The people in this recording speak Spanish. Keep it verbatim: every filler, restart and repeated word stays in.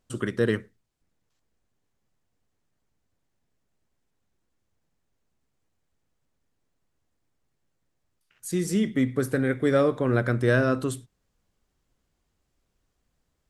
su criterio. Sí, sí, y pues tener cuidado con la cantidad de datos